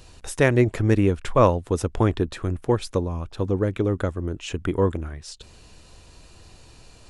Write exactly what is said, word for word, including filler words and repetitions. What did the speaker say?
A standing committee of twelve was appointed to enforce the law till the regular government should be organized.